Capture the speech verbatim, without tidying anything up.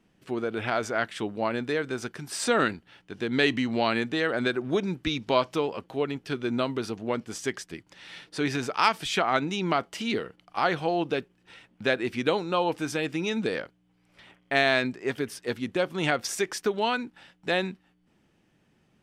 for that it has actual wine in there. There's a concern that there may be wine in there and that it wouldn't be batel according to the numbers of one to sixty. So he says, Af sha'ani matir. I hold that that if you don't know if there's anything in there, and if it's if you definitely have six to one, then